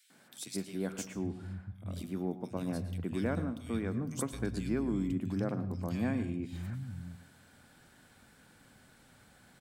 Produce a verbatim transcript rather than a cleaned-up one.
Если я хочу его пополнять регулярно, то я ну, просто это делаю и регулярно пополняю. И